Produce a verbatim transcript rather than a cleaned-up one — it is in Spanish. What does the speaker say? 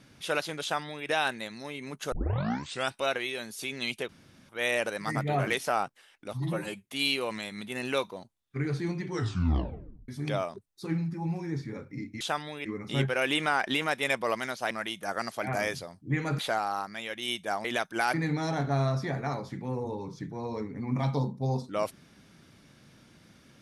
yo la siento ya muy grande, muy mucho. Yo después de haber vivido en Sydney, viste, verde, más sí, naturaleza, claro. Los colectivos me, me tienen loco. Pero yo soy un tipo de ciudad. Soy, claro. un, soy un tipo muy de ciudad. Y, y, ya muy, y, bueno, y pero Lima Lima tiene por lo menos ahí una horita, acá no falta ah, eso. Lima ya media horita, y La Plata. Tiene el mar acá así al lado, si puedo, si puedo en un rato puedo... Los